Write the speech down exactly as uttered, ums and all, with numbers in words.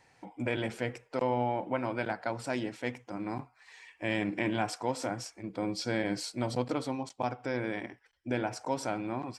del efecto, bueno, de la causa y efecto, ¿no? En, en las cosas. Entonces, nosotros somos parte de, de las cosas, ¿no? O